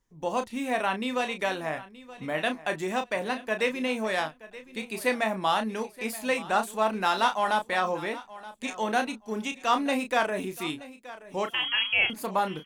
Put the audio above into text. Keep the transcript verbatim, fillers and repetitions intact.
ਬਹੁਤ ਹੀ ਹੈਰਾਨੀ ਵਾਲੀ ਗੱਲ ਹੈ, ਮੈਡਮ ਅਜਿਹਾ ਪਹਿਲਾਂ ਕਦੇ ਵੀ ਨਹੀਂ ਹੋਇਆ ਕਿ ਕਿਸੇ ਮਹਿਮਾਨ ਨੂੰ ਇਸ ਲਈ ਦਸ ਵਾਰ ਨਾਲਾਂ ਆਉਣਾ ਪਿਆ ਹੋਵੇ ਕਿ ਉਨ੍ਹਾਂ ਦੀ ਕੁੰਜੀ ਕੰਮ ਨਹੀਂ ਕਰ ਰਹੀ ਸੀ। ਹੋਟਲ ਸੰਬੰਧ